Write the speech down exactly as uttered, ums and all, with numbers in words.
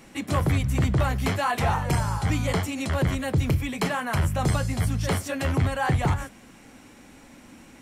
I profitti di Banca Italia, bigliettini patinati in filigrana, stampati in successione numeraria.